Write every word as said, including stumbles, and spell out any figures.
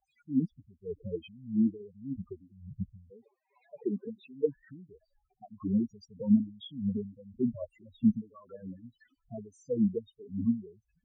On this particular occasion, when they were really good at competing, I think that she was hungry. That greatest abomination and being done big by us, usually while they're men, I was so desperate and hungry